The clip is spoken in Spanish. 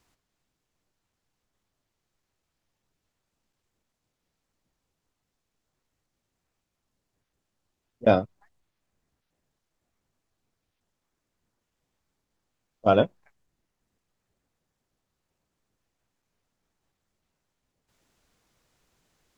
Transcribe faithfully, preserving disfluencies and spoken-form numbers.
Ya, vale.